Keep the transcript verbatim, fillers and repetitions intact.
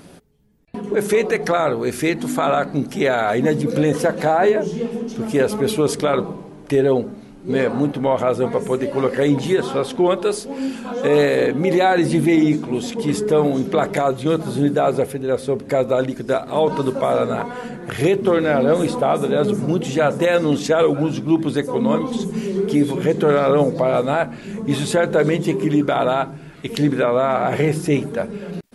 O efeito é claro, o efeito fará com que a inadimplência caia, porque as pessoas, claro, terão né, muito maior razão para poder colocar em dia suas contas. É, milhares de veículos que estão emplacados em outras unidades da federação por causa da alíquota alta do Paraná retornarão ao Estado. Aliás, muitos já até anunciaram, alguns grupos econômicos que retornarão ao Paraná. Isso certamente equilibrará, equilibrará a receita.